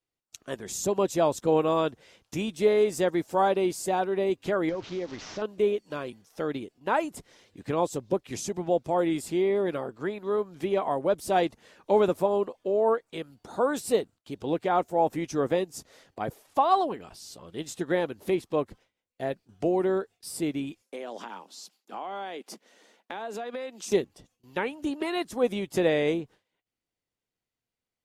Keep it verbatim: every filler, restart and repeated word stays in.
And there's so much else going on. D Js every Friday, Saturday, karaoke every Sunday at nine thirty at night. You can also book your Super Bowl parties here in our green room via our website, over the phone, or in person. Keep a lookout for all future events by following us on Instagram and Facebook at Border City Ale House. All right. As I mentioned, ninety minutes with you today.